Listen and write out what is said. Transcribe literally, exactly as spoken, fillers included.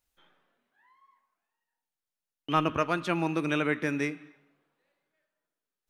నన్ను ప్రపంచం ముందుకు నిలబెట్టింది.